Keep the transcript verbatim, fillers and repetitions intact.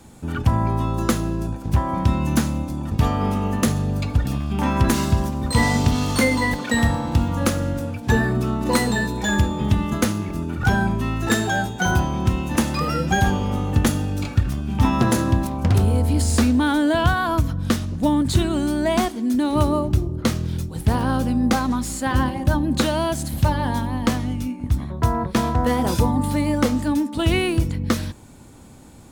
Side, I'm just fine, that I won't feel incomplete